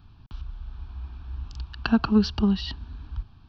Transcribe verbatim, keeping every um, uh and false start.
как выспалась